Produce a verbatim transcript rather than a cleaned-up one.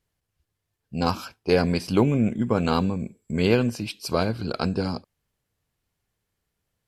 Nach der misslungenen Übernahme mehren sich Zweifel an der